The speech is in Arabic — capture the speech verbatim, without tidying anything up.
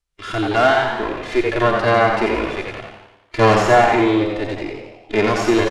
خلاق الفكرة تلو الفكرة كوسائل للتجديد لنصل